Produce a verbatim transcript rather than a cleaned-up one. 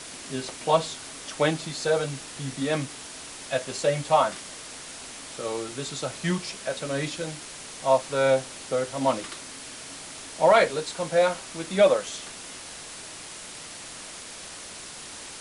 is plus twenty-seven p p m at the same time. So this is a huge attenuation of the third harmonic. Alright, let's compare with the others.